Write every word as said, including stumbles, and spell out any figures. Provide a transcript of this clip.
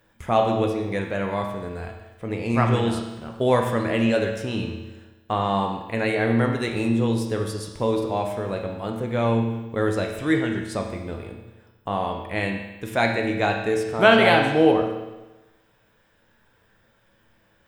probably wasn't going to get a better offer than that from the Angels no. or from any other team. Um, and I, I remember the Angels, there was a supposed offer like a month ago where it was like three hundred something million. Um, and the fact that he got this contract. But he got more.